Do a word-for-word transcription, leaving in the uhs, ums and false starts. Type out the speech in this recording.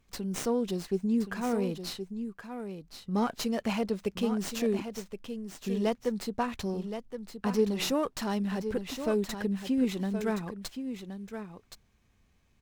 soldiers with new courage, with new courage, marching at the head of the king's troops. He led them to battle, and in a short time had put the foe to confusion and drought.